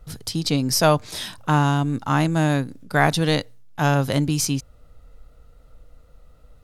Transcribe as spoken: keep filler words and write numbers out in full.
teaching. So um, I'm a graduate of N B C